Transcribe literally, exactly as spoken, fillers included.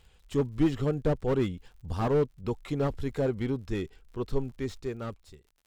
চব্বিশ ঘণ্টা পরেই ভারত দক্ষিণ আফ্রিকার বিরুদ্ধে প্রথম টেস্টে নামছে